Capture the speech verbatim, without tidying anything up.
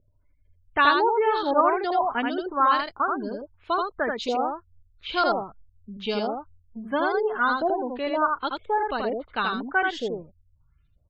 તાલુવ્ય હરોળનો અનુસ્વાર અંગ ફક્ત ચ, છ, જ, ઝની આગળ મૂકેલા અક્ષર પર જ કામ કરશે.